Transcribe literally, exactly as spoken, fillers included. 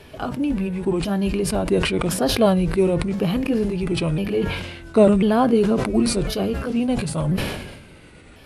अपनी बीवी को बचाने के लिए साथ ही अक्षय का सच लाने के लिए और अपनी बहन की ज़िंदगी बचाने के लिए करण ला देगा पूरी सच्चाई करीना के सामने।